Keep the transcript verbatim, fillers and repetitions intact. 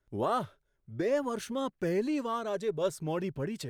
વાહ! બે વર્ષમાં પહેલી વાર આજે બસ મોડી પડી છે.